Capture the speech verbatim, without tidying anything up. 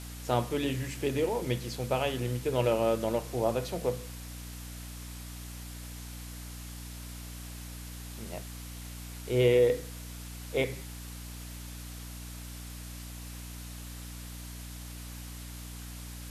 C'est un peu les juges fédéraux, mais qui sont pareil, limités dans leur, euh, dans leur pouvoir d'action, quoi. Génial. Et, et